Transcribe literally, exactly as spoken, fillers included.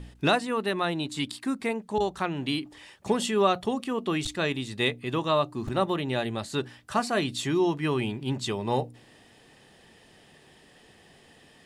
ラジオで毎日聞く健康管理。今週は東京都医師会理事で江戸川区船堀にあります葛西中央病院院長の